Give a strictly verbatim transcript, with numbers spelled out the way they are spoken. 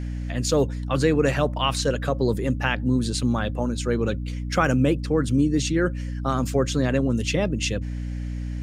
And so I was able to help offset a couple of impact moves that some of my opponents were able to try to make towards me this year. Uh, unfortunately, I didn't win the championship.